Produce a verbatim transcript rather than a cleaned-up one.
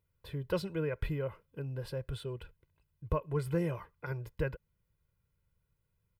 who doesn't really appear in this episode, but was there and did